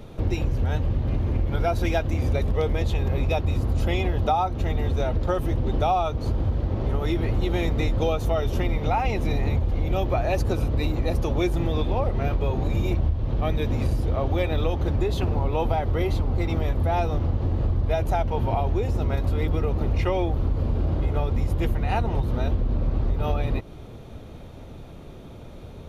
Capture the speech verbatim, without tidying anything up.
things, man. You know, that's why you got these, like the brother mentioned, you got these trainers, dog trainers that are perfect with dogs. You know, even even they go as far as training lions, and, and you know, but that's because that's the wisdom of the Lord, man. But we, under these, uh, we're in a low condition or low vibration, we can't even fathom that type of uh, wisdom, man, to be able to control, you know, these different animals, man. You know, and